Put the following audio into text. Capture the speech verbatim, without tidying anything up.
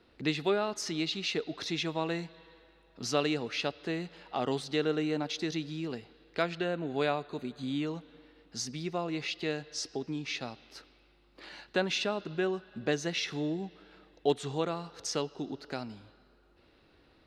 Když vojáci Ježíše ukřižovali, vzali jeho šaty a rozdělili je na čtyři díly. Každému vojákovi díl zbýval ještě spodní šat. Ten šat byl beze švů, od zhora v celku utkaný.